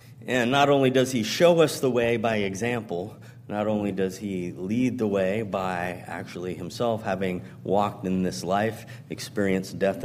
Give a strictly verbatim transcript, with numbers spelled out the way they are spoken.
And not only does he show us the way by example, not only does he lead the way by actually himself having walked in this life, experienced death